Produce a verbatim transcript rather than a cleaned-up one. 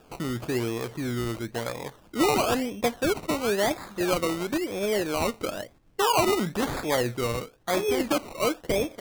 to a few years ago. Yeah, and the first time we watched it together, you didn't really like it. No, I didn't dislike it. I think it's okay.